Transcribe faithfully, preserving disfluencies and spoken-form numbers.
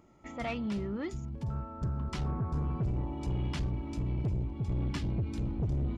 that I use.